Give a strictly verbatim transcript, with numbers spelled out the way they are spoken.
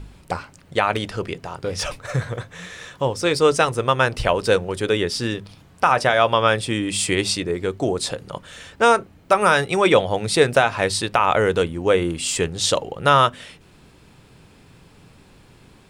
大，压力特别大那种。哦，所以说这样子慢慢调整，我觉得也是大家要慢慢去学习的一个过程哦。那当然，因为永宏现在还是大二的一位选手，那